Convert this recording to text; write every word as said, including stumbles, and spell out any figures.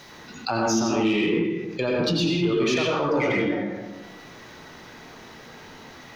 Anne Saint-Léger est la petite fille de Richard Plantagenet.